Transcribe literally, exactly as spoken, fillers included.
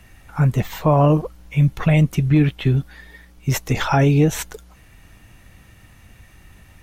and the fall in plenty virtue is the highest.